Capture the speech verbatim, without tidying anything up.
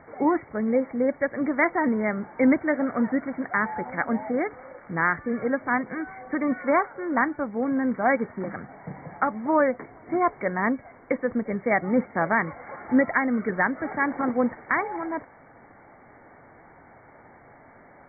Ursprünglich lebt es in Gewässernähe im mittleren und südlichen Afrika und zählt, nach den Elefanten, zu den schwersten landbewohnenden Säugetieren. Obwohl Pferd genannt, ist es mit den Pferden nicht verwandt. Mit einem Gesamtbestand von rund hundert